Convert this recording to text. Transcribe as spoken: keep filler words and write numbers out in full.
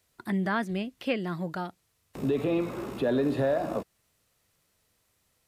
अंदाज में खेलना होगा। देखें, चैलेंज है।